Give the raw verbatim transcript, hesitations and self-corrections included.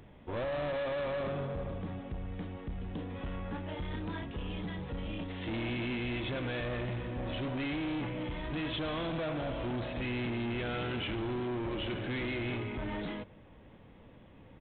Si jamais j'oublie, les jambes à mon cou, si un jour je fuis